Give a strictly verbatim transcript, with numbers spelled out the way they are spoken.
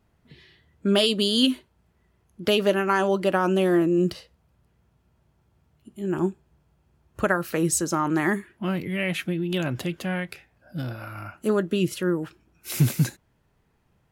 maybe David and I will get on there and, you know, put our faces on there. What? You're going to actually make me get on TikTok? Uh. It would be through